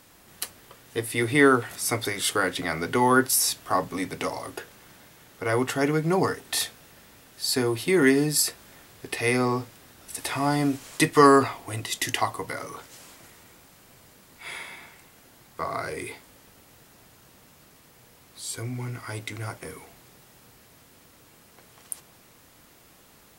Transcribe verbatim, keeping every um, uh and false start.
If you hear something scratching on the door, it's probably the dog. But I will try to ignore it. So here is the tale of the time Dipper went to Taco Bell. By someone I do not know.